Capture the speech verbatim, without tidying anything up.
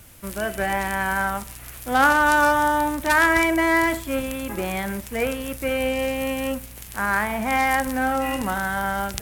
The bell, long time has she been sleeping. I have no mother.